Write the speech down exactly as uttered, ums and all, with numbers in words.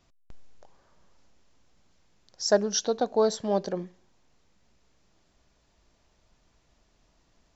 салют что такое смотрим